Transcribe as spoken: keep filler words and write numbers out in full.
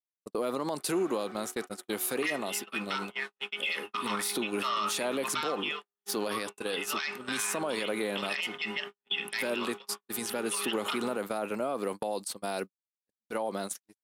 Och även om man tror då att mänskligheten skulle förenas inom, inom en stor kärleksboll, så vad heter det, så missar man ju hela grejen med att väldigt, det finns väldigt stora skillnader världen över om vad som är bra mänskligt